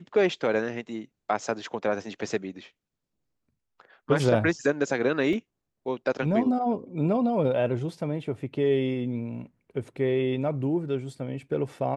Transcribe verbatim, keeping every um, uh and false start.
típico é a história, né? A gente passar dos contratos assim despercebidos. Mas Pois tu tá é. precisando dessa grana aí? Ou tá Não, tranquilo? não, não, não, era justamente, eu fiquei, eu fiquei na dúvida justamente pelo fato